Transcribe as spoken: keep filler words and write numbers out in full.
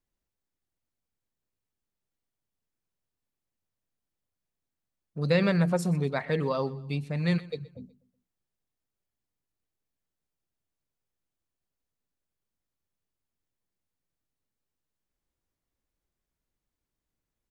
ودايما نفسهم بيبقى حلو او بيفننوا كده.